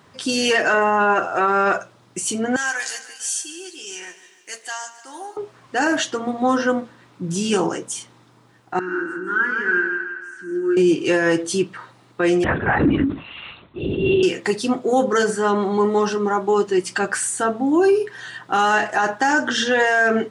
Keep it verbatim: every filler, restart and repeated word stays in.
Такие э, э, семинары этой серии – это о том, да, что мы можем делать, э, зная свой э, тип по эннеаграмме. И каким образом мы можем работать как с собой, а также